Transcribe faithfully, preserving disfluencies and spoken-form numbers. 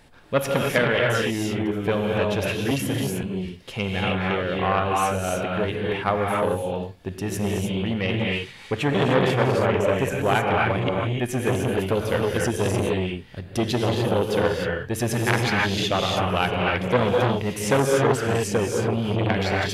Let's compare it to the film that just recently came out here, Oz, uh, the Great and Powerful, the Disney remake. What you're going to notice right away is that this black and white, this is a filter. This is a, a digital filter. This isn't actually being shot on black and white film. And it's so crisp and so clean, it actually